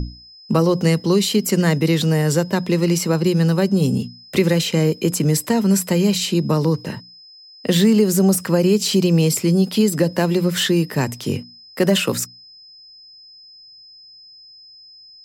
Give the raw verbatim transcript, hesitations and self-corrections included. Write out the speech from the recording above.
Болотная площадь и набережная затапливались во время наводнений, превращая эти места в настоящие болота. Жили в Замоскворечье ремесленники, изготавливавшие катки. Кадашовск.